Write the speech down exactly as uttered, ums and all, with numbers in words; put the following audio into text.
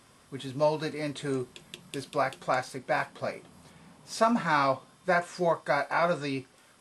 which is molded into this black plastic backplate. Somehow that fork got out of the